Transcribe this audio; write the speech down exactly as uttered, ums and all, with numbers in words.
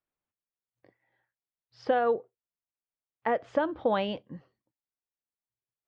So at some point,